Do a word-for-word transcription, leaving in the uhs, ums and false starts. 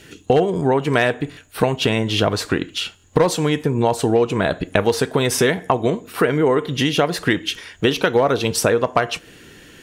ou um roadmap front-end JavaScript. Próximo item do nosso roadmap é você conhecer algum framework de JavaScript. Veja que agora a gente saiu da parte